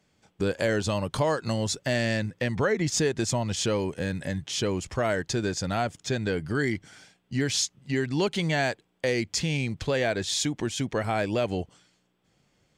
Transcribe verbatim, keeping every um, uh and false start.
the Arizona Cardinals. And and Brady said this on the show and, and shows prior to this, and I tend to agree. You're you're looking at a team play at a super, super high level